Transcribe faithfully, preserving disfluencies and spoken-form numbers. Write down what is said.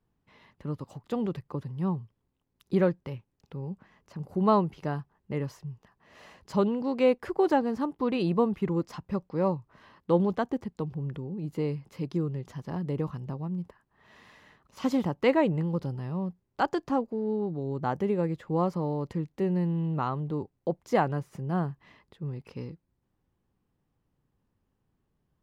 들어서 걱정도 됐거든요. 이럴 때 또 참 고마운 비가 내렸습니다. 전국의 크고 작은 산불이 이번 비로 잡혔고요. 너무 따뜻했던 봄도 이제 제 기온을 찾아 내려간다고 합니다. 사실 다 때가 있는 거잖아요. 따뜻하고 뭐 나들이 가기 좋아서 들뜨는 마음도 없지 않았으나 좀 이렇게